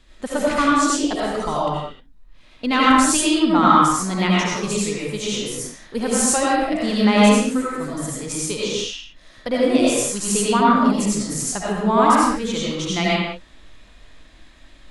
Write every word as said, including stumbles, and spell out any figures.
The fecundity of the cod. In our preceding remarks on the natural history of fishes, we have spoken of the amazing fruitfulness of this fish. But in this, we see one more instance of the wise provision which nature